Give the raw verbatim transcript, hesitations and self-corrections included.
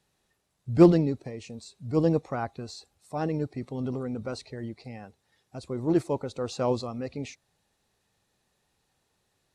building new patients, building a practice, finding new people, and delivering the best care you can. That's why we've really focused ourselves on making sure